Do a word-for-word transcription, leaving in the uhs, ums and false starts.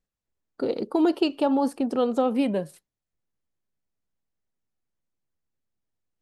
Que- Como é que, que a música entrou na tua vida?